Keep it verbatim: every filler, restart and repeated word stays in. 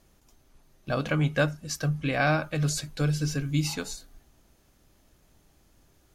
La otra mitad está empleada en los sectores de servicios.